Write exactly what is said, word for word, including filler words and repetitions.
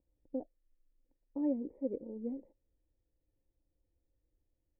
But I ain't said it all yet.